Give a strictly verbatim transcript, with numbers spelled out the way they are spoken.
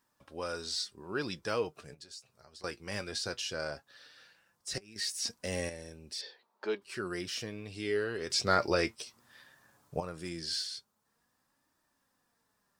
was really dope. And just, I was like, man, there's such uh, taste and good curation here. It's not like one of these